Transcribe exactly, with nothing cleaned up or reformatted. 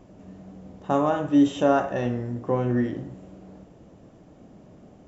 Pawan Vishal and Gauri